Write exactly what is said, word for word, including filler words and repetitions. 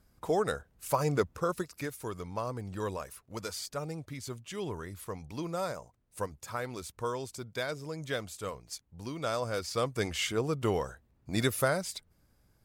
Corner. Find the perfect gift for the mom in your life with a stunning piece of jewelry from Blue Nile. From timeless pearls to dazzling gemstones, Blue Nile has something she'll adore. Need it fast?